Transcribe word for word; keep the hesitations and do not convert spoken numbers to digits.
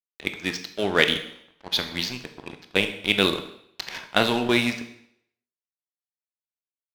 exist already for some reason that we'll explain in a little. As always,